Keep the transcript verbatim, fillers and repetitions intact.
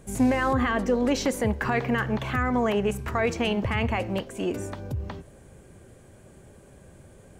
Smell how delicious and coconut and caramelly this protein pancake mix is.